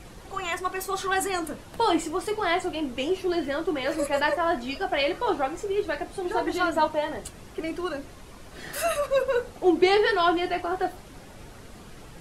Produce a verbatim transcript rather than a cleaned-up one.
conhece uma pessoa chulezenta. Pô, e se você conhece alguém bem chulezento mesmo, quer dar aquela dica pra ele, pô, joga esse vídeo, vai que a pessoa não joga, sabe higienizar o pé, né? Que nem tu, né? Um beijo enorme e até quarta-feira.